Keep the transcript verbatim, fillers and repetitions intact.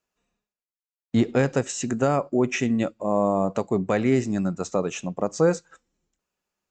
И это всегда очень э, такой болезненный достаточно процесс.